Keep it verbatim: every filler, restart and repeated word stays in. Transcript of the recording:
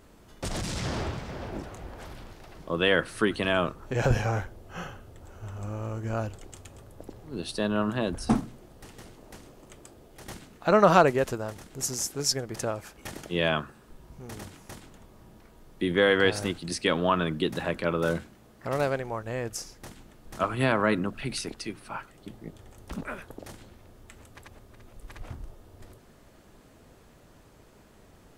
Oh, they are freaking out. Yeah, they are. Oh, God. Ooh, they're standing on heads. I don't know how to get to them. This is this is gonna be tough. Yeah. Hmm. Be very very uh, sneaky. Just get one and get the heck out of there. I don't have any more nades. Oh yeah, right. No pig stick too. Fuck.